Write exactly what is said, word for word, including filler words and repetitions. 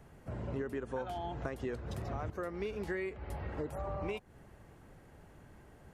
You're beautiful. Hello. Thank you. Time for a meet and greet. It's me.